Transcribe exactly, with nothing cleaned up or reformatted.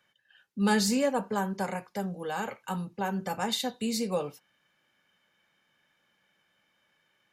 Masia de planta rectangular amb planta baixa, pis i golfes.